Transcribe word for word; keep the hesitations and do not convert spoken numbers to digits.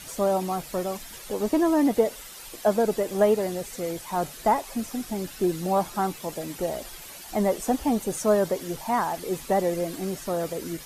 soil more fertile. But we're going to learn a bit, a little bit later in this series how that can sometimes be more harmful than good. And that sometimes the soil that you have is better than any soil that you